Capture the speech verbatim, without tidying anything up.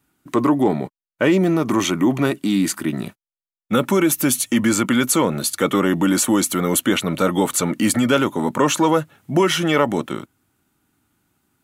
по-другому, а именно дружелюбно и искренне. Напористость и безапелляционность, которые были свойственны успешным торговцам из недалекого прошлого, больше не работают.